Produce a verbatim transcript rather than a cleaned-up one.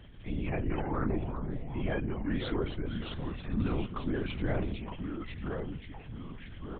He had no army, he had no resources, and no clear strategy.